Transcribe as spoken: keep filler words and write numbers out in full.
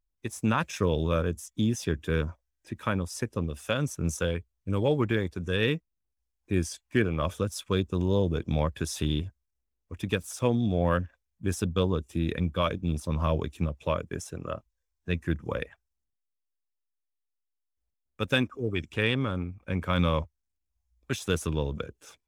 it's natural that it's easier to, to kind of sit on the fence and say, you know, what we're doing today is good enough. Let's wait a little bit more to see, or to get some more visibility and guidance on how we can apply this in a, in a good way. But then COVID came and, and kind of pushed this a little bit.